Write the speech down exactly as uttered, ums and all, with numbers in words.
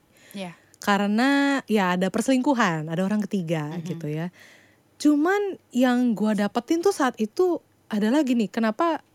Yeah. Karena ya ada perselingkuhan, ada orang ketiga mm-hmm. gitu ya. Cuman yang gue dapetin tuh saat itu adalah gini, kenapa